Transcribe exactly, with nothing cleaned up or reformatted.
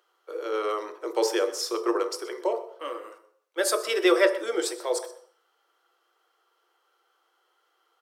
uh, en pasients problemstilling på. Mm. Men samtidig, det er jo helt umusikalsk.